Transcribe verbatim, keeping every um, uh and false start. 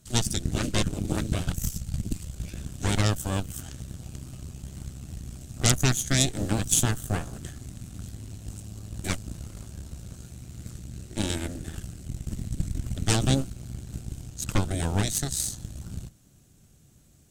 listed one bedroom, one bath, right off of Crawford Street and North Surf Road. Yep. And the building is called the Oasis.